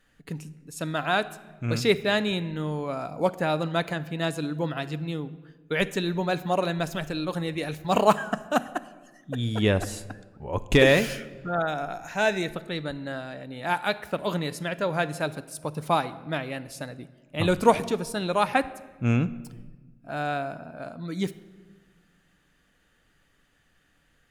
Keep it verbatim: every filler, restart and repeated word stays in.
كنت السماعات. والشيء الثاني إنه وقتها أظن ما كان في نازل الألبوم عاجبني وعدت الألبوم ألف مرة لما سمعت الأغنية ذي ألف مرة. يس أوكي. هذه تقريبا يعني أكثر أغنية سمعتها، وهذه سالفة سبوتيفاي معي يعني السنة دي. يعني لو تروح تشوف السنة اللي راحت آه يف